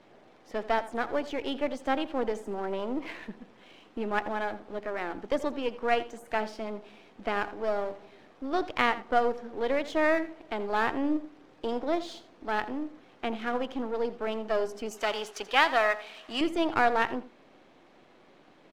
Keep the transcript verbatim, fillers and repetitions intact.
So if that's not what you're eager to study for this morning, you might want to look around. But this will be a great discussion that will look at both literature and Latin, English, Latin, and how we can really bring those two studies together using our Latin